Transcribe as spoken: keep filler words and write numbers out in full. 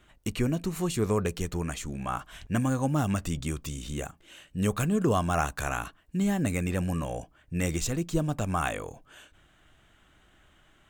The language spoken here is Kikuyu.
Ikiona tubo ũcio ũthondeketwo na cuma na magego maya matingĩũtihia. Nyoka nĩ ũndũ wa marakara nĩ yanegenire mũno na ĩgĩcarĩkia mata mayo.